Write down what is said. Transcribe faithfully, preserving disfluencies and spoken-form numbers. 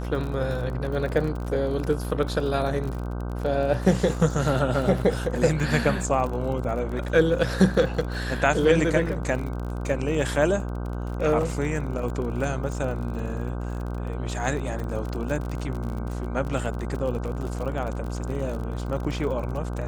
افلام اجنبي، انا كانت والدتي تتفرجش الا على هندي ف الهندي ده كان صعب موت على فكره. ال... انت عارف مين اللي كان كان كان, كان ليا خاله حرفيا لو تقول لها مثلا مش عارف يعني لو تقول لها اديكي في مبلغ قد كده ولا تقعدي تتفرجي على تمثيليه اسمها كوشي وقرناس بتاعت